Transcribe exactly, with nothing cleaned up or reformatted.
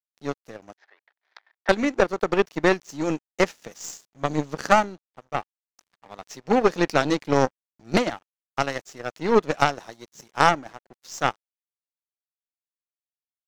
יותר מצחיק. תלמיד בארצות הברית קיבל ציון אפס במבחן הבא, אבל הציבור החליט להעניק לו מאה על היצירתיות ועל היציאה מהקופסה.